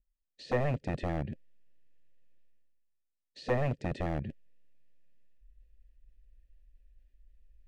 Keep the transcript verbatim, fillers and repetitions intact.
sanctitude, sanctitude.